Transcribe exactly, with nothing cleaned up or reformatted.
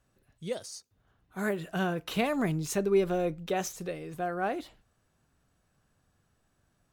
Yes. All right, uh, Cameron, you said that we have a guest today. Is that right?